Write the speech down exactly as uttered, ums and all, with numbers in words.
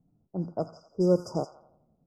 and a pure text.